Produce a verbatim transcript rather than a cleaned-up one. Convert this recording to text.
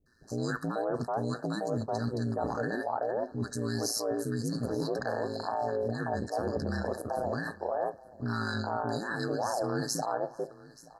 Four parts with four parts we jumped in the water, which was freezing cold. I had never been to Florida before. Um, yeah, it was honestly